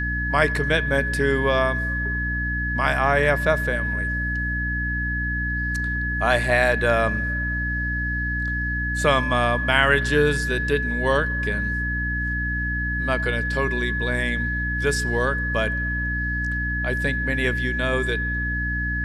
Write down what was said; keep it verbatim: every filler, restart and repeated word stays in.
my commitment to uh, my I F F family. I had um, some uh, marriages that didn't work, and I'm not going to totally blame this work, but I think many of you know that